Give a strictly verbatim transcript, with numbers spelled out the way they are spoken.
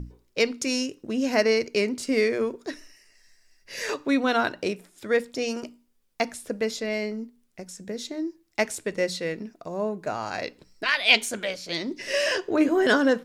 empty, we headed into, we went on a thrifting exhibition, exhibition, expedition. Oh God, not exhibition. We went on a